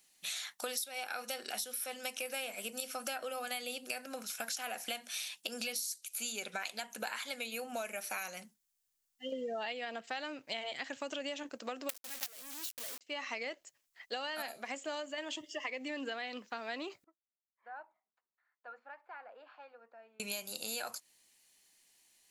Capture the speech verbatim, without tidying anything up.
كل شويه افضل اشوف فيلم كده يعجبني فافضل اقول هو انا ليه بجد ما بتفرجش على افلام انجلش كتير مع انها بتبقى احلى مليون مره فعلا. ايوه ايوه انا فعلا يعني اخر فتره دي عشان كنت برضو بتفرج على انجلش فلقيت فيها حاجات لو انا بحس لو ازاي ما شفتش الحاجات دي من زمان فاهماني. بالظبط. طب اتفرجتي على ايه حلو؟ طيب يعني ايه اكتر